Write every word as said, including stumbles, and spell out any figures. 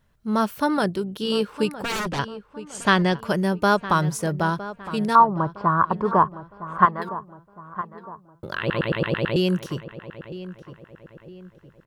ꯃꯐꯝ ꯑꯗꯨꯒꯤ ꯍꯨꯏꯀꯣꯟꯗ ꯁꯥꯟꯅ ꯈꯣꯠꯅꯕ ꯄꯥꯝꯖꯕ ꯍꯨꯏꯅꯥꯎ ꯃꯆꯥ ꯑꯗꯨꯒ ꯁꯥꯟꯅꯃꯤꯟꯅꯕꯗ ꯅꯨꯡꯉꯥꯏꯅ ꯂꯦꯟꯈꯤ꯫